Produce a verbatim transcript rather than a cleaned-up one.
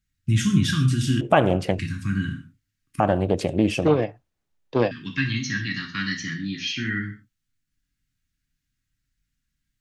你说你上次是半年前给他发的发的那个简历是吗？对，对，我半年前给他发的简历是